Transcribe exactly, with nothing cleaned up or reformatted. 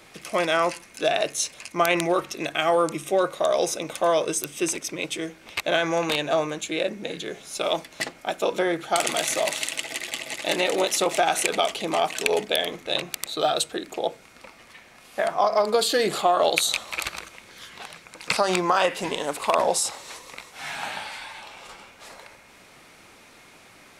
to point out that mine worked an hour before Carl's, and Carl is the physics major, and I'm only an elementary ed major, so I felt very proud of myself. And it went so fast it about came off the little bearing thing, so that was pretty cool. Here, I'll, I'll go show you Carl's. I'm telling you my opinion of Carl's.